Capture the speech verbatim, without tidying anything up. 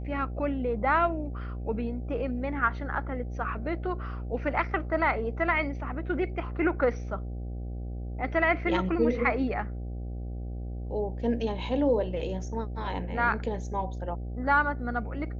فيها كل ده وبينتقم منها عشان قتلت صاحبته، وفي الاخر طلع ايه؟ طلع ان صاحبته دي بتحكي له قصه، يعني طلع الفيلم يعني كله مش حقيقه. وكان يعني حلو ولا ايه؟ اصلا يعني لا ممكن اسمعه بصراحه. لا ما انا بقول لك